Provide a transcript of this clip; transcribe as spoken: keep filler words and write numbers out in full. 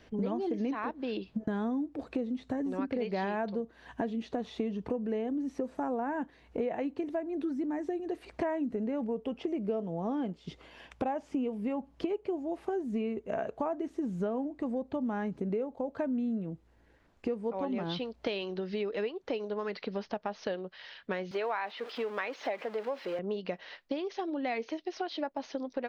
Nem Nossa, ele nem... sabe? Não, porque a gente está desempregado, a gente está cheio de problemas, e se eu falar, é aí que ele vai me induzir mais ainda a ficar, entendeu? Eu tô te ligando antes para assim, eu ver o que que eu vou fazer, qual a decisão que eu vou tomar, entendeu? Qual o caminho que eu vou Olha, tomar. Olha, eu te entendo, viu? Eu entendo o momento que você está passando, mas eu acho que o mais certo é devolver, amiga. Pensa, mulher, se a pessoa estiver passando por,